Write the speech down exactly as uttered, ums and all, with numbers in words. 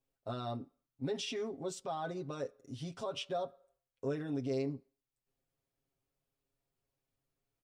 Um, Minshew was spotty, but he clutched up later in the game.